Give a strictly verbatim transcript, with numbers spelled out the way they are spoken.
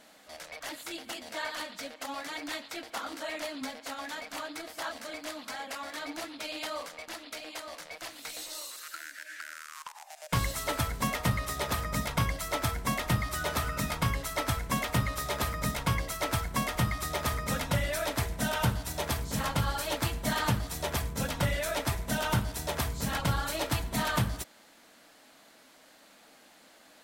ਅਸੀਂ ਗਿੱਧਾ ਅੱਜ ਪਾਉਣਾ ਨੱਚ ਪਾਂਗੜ ਮਚਾਉਣਾ ਤੁਹਾਨੂੰ ਸਭ ਨੂੰ ਹਰਾਉਣਾ ਮੁੰਡਿਓ ਮੁੰਡਿਓ